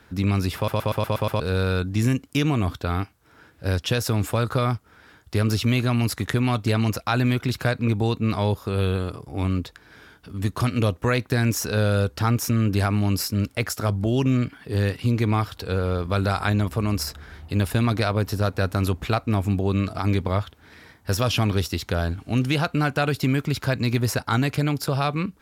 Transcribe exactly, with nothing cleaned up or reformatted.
die man sich vor, vor, vor, vor, vor äh, die sind immer noch da. Äh, Jesse und Volker, die haben sich mega um uns gekümmert, die haben uns alle Möglichkeiten geboten auch äh, und wir konnten dort Breakdance äh, tanzen, die haben uns einen extra Boden äh, hingemacht, äh, weil da einer von uns in der Firma gearbeitet hat, der hat dann so Platten auf dem Boden angebracht. Das war schon richtig geil. Und wir hatten halt dadurch die Möglichkeit, eine gewisse Anerkennung zu haben.